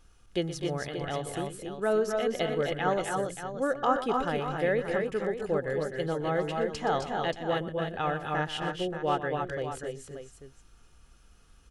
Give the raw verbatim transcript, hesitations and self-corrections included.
Dinsmore and Elsie, Rose and Edward Allison were occupying very comfortable quarters in a large hotel at one of our fashionable watering places.